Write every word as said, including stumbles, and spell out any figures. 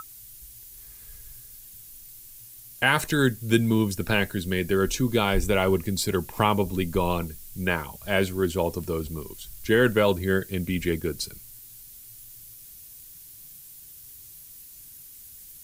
After the moves the Packers made, there are two guys that I would consider probably gone now as a result of those moves. Jared Veldheer and B J Goodson.